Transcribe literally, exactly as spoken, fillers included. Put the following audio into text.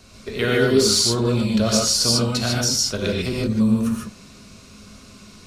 The air was swirling in dust so intense that it hid the moon